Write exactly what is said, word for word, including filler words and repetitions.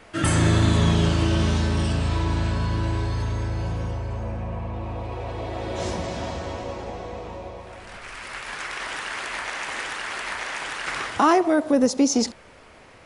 I work with a species